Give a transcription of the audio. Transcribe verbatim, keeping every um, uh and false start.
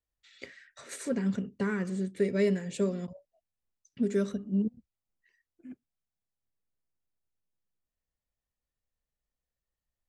负担很大，就是嘴巴也难受，然后我觉得很腻。